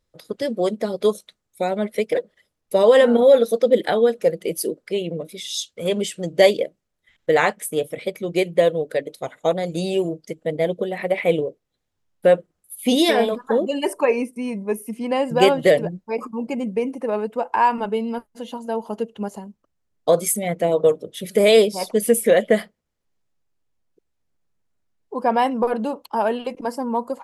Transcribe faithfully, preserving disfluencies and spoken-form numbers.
هتخطب وانت هتخطب، فاهمه الفكره؟ فهو لما اه. هو اللي خطب الاول كانت اتس اوكي، ما فيش، هي مش متضايقه، بالعكس هي فرحت له جدا وكانت فرحانه ليه وبتتمنى له كل حاجه حلوه. ففي اوكي، دول علاقات دول ناس كويسين، بس في ناس بقى مش بتبقى جدا. كويسة. ممكن البنت تبقى بتوقع ما بين مثلا الشخص ده وخطيبته مثلا. اه دي سمعتها برضو، يعني شفتهاش بس سمعتها. وكمان برضو هقول لك مثلا موقف